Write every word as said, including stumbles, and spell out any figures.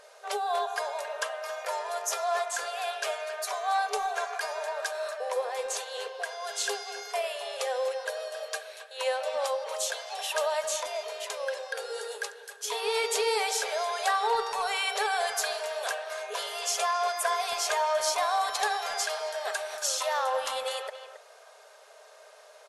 我不做奸人做奴仆，我既无情非有你，有情说牵住你，姐姐休要退得紧，一笑再笑笑成情，笑与你